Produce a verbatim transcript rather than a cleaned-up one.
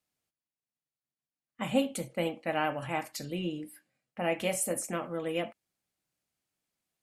I hate to think that I will have to leave, but I guess that's not really up